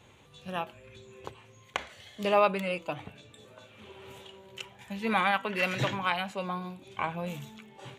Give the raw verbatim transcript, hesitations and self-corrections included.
Sarap. Dalawa binili ko. Kasi mga anak ko, di naman ito kumakain ng sumang kahoy.